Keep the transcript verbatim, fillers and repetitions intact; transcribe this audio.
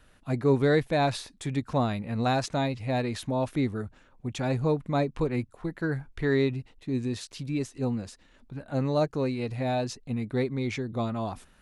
I go very fast to decline, and last night had a small fever, which I hoped might put a quicker period to this tedious illness, but unluckily it has in a great measure gone off.